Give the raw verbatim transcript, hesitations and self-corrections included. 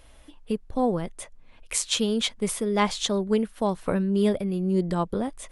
A poet exchanged the celestial windfall for a meal and a new doublet.